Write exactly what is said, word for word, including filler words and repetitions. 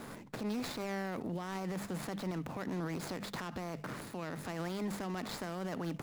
Can you share why this was such an important research topic for Filene, so much so that we